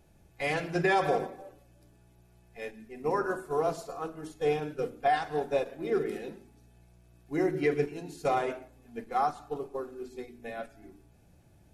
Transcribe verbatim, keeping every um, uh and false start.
and the devil. And in order for us to understand the battle that we're in, we're given insight in the Gospel according to Saint Matthew.